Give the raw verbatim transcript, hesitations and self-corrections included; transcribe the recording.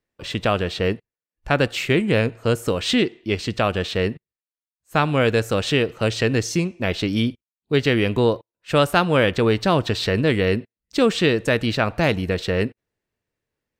是照着神，他的全人和所事也是照着神。撒母耳的所事和神的心乃是一，为这缘故，说撒母耳这位照着神的人，就是在地上代理的神。